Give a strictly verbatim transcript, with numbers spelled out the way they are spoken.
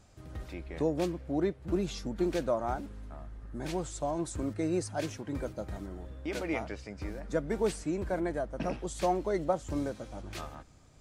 ठीक है। तो वो पूरी पूरी शूटिंग के दौरान मैं वो सॉन्ग सुन के ही सारी शूटिंग करता था मैं वो। ये बड़ी इंटरेस्टिंग चीज है। जब भी कोई सीन करने जाता था उस सॉन्ग को एक बार सुन लेता था मैं।